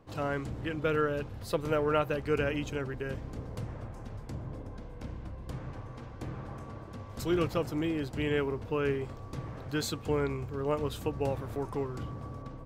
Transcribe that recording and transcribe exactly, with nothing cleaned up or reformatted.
time, getting better at something that we're not that good at each and every day. Toledo tough to me is being able to play disciplined, relentless football for four quarters.